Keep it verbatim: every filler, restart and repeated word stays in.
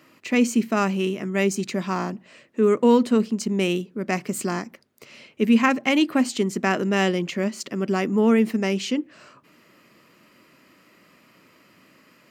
Tracy Fahey and Rosie Trahan, who are all talking to me, Rebecca Slack. If you have any questions about the Merlin Trust and would like more information,